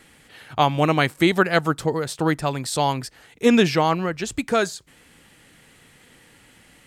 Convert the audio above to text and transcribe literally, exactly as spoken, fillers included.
Um, one of my favorite ever to- storytelling songs in the genre, just because